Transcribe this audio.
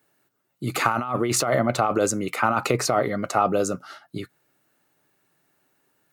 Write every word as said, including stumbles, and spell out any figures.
You cannot restart your metabolism. You cannot kickstart your metabolism. You